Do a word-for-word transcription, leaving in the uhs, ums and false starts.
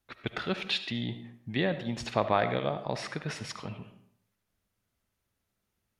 Betrifft die Wehrdienstverweigerer aus Gewissensgründen.